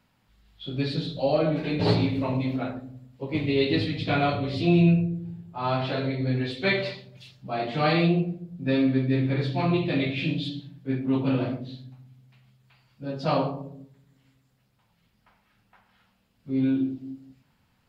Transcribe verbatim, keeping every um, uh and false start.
So this is all you can see from the front. Okay, the edges which cannot be seen uh, shall be given respect by joining them with their corresponding connections with broken lines. That's how we'll